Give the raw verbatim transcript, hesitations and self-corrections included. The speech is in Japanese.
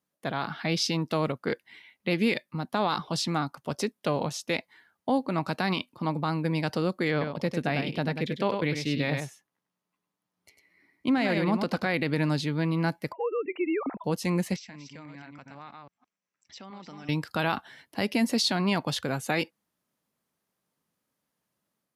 たら配信登録、レビューまたは星マークポチッと押して多くの方にこの番組が届くようお手伝いいただけると嬉しいです。今よりもっと高いレベルの自分になって行動できるようなコーチングセッションに興味のある方はショーノートのリンクから体験セッションにお越しください。